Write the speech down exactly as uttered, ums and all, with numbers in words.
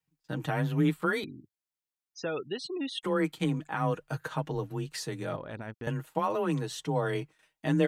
Sometimes we freeze. So this news story came out a couple of weeks ago, and I've been following the story, and there